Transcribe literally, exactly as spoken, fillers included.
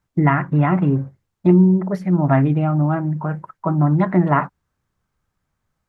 Lá é thì em có xem một vài video nấu ăn có con nó nhắc đến lá.